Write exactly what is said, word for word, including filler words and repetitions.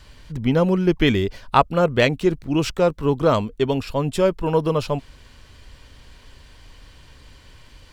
বিনামূল্যে পেলে, আপনার ব্যাঙ্কের পুরস্কার প্রোগ্রাম এবং সঞ্চয় প্রণোদনা সম্পর্কে